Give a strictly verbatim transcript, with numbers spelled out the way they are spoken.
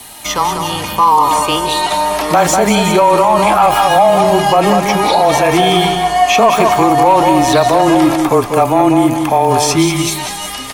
بر سری یاران افغان و بلوچ و آذری شاخ پرباری زبانی پرتوانی پارسی است.